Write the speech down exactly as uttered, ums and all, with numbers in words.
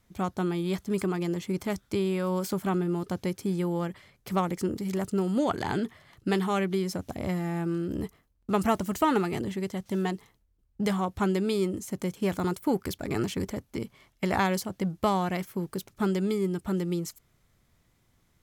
pratar man ju jättemycket om Agenda tjugo trettio och så fram emot att det är tio år kvar liksom till att nå målen. Men har det blivit så att eh, man pratar fortfarande om Agenda tjugo trettio, men det har pandemin sett ett helt annat fokus på Agenda tjugo trettio? Eller är det så att det bara är fokus på pandemin och pandemins